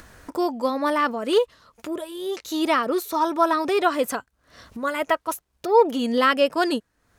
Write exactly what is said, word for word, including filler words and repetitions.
को गमलाभरि पुरै किराहरू सलबलाउँदै रहेछ। मलाई त कस्तो घिन लागेको नि।